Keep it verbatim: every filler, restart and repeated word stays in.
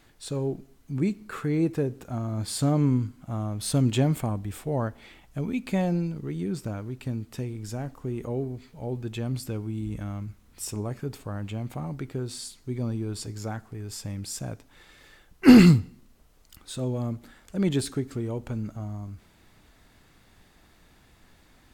So we created uh, some uh, some gem file before, and we can reuse that. We can take exactly all all the gems that we um, selected for our gem file, because we're going to use exactly the same set. So um, let me just quickly open um,